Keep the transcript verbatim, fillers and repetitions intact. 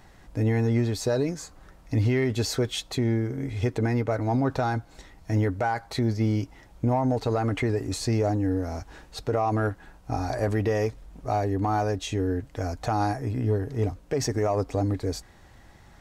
Then you're in the user settings, and here you just switch to, hit the menu button one more time, and you're back to the normal telemetry that you see on your uh, speedometer uh, every day, uh, your mileage, your uh, time, your, you know, basically all the telemetry.